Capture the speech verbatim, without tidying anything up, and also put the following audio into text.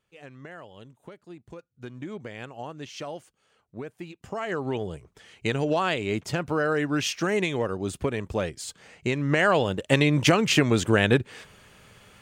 and Maryland quickly put the new ban on the shelf with the prior ruling. In Hawaii, a temporary restraining order was put in place. In Maryland, an injunction was granted.